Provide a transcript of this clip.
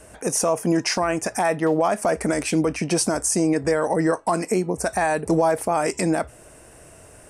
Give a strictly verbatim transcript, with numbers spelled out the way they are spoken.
itself and you're trying to add your Wi-Fi connection, but you're just not seeing it there, or you're unable to add the Wi-Fi in that